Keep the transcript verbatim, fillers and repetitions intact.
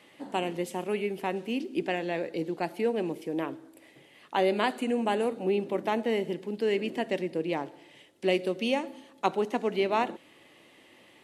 para el desarrollo infantil y para la educación emocional. Además, tiene un valor muy importante desde el punto de vista territorial. Playtopía apuesta por llevar